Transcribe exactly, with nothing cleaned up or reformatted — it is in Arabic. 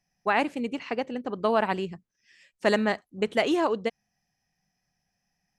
وعارف إن دي الحاجات اللي أنت بتدوّر عليها، فلمّا بتلاقيها قدّا